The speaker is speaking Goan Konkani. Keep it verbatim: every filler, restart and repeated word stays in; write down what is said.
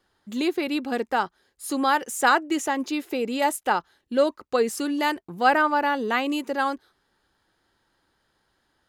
व्हडली फेरी भरता, सुमार सात दिसांची फेरी आसता लोक पयसुल्ल्यान वरां वरां लायनींत रावन